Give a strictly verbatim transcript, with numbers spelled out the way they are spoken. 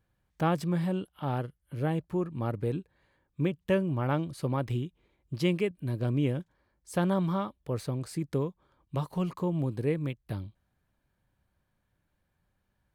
ᱛᱟᱡᱢᱚᱦᱚᱞ ᱟᱨ Raipur marble, ᱢᱤᱫᱴᱟᱝ ᱢᱟᱲᱟᱝ ᱥᱚᱢᱟᱫᱷᱤ, ᱡᱮᱜᱮᱫ ᱱᱟᱜᱟᱢᱤᱭᱟᱹ ᱥᱟᱱᱟᱢᱟᱜ ᱯᱨᱚᱥᱚᱝᱥᱤᱛᱚ ᱵᱟᱠᱷᱳᱞ ᱠᱚ ᱢᱩᱫᱽᱨᱮ ᱢᱤᱫᱴᱟᱝ ᱾